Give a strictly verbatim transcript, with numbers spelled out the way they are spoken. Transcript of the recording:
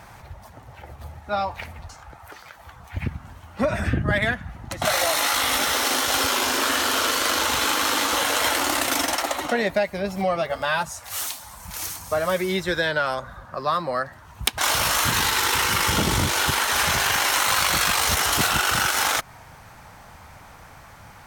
So, right here, it's pretty effective. This is more of like a mass, but it might be easier than a, a lawnmower.